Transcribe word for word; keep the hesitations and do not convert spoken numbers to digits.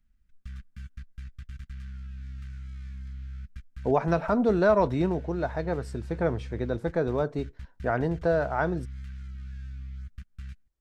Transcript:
هو احنا الحمد لله راضيين وكل حاجة، بس الفكرة مش في كده. الفكرة دلوقتي يعني انت عامل